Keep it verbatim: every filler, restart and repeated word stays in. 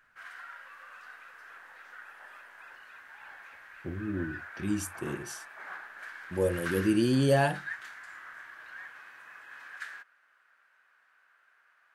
Uh, tristes. Bueno, yo diría